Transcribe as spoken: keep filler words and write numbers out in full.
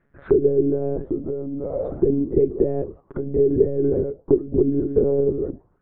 So then, uh, so then, uh, then you take that, and then, uh, what do you, uh,